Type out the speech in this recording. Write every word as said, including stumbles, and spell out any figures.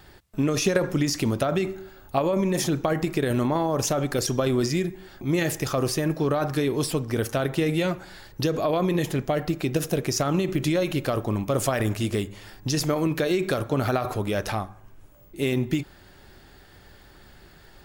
Nowshera police के मुताबिक अवामी national party के रहनुमा और साबिका सूबाई वजीर मियां इफ्तिखार हुसैन को रात गए उस वक्त गिरफ्तार किया गया जब अवामी नेशनल पार्टी के दफ्तर के सामने पीटीआई के कारकुनों पर फायरिंग की गई, जिसमें उनका एक कारकुन हलाक हो गया था। A N P